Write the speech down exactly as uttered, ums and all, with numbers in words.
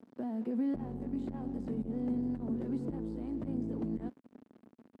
back. Every laugh, every shout, that's a healing note. Every step saying things that we never